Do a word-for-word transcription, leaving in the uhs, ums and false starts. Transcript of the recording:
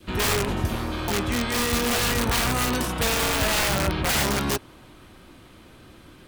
Did you really wanna stay up?